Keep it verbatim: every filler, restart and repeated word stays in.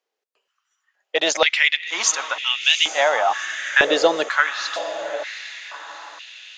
It is located east of the Ahmedi area and is on the coast.